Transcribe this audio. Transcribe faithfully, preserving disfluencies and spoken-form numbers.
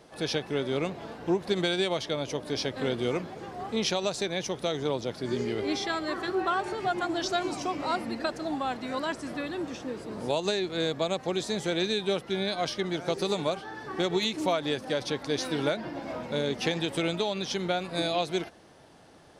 Teşekkür ediyorum. Brooklyn Belediye Başkanı'na çok teşekkür ediyorum. İnşallah seneye çok daha güzel olacak dediğim gibi. İnşallah efendim. Bazı vatandaşlarımız çok az bir katılım var diyorlar. Siz de öyle mi düşünüyorsunuz? Vallahi e, bana polisin söylediği dört bini aşkın bir katılım var. Ve bu ilk faaliyet gerçekleştirilen e, kendi türünde. Onun için ben e, az bir